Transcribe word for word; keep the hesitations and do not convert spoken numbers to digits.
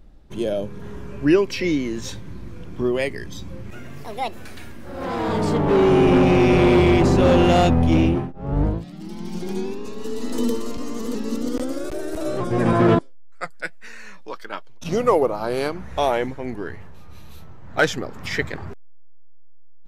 Yo, real cheese, Bruegger's. Oh, good. I should be so lucky. Look it up. You know what I am? I'm hungry. I smell chicken.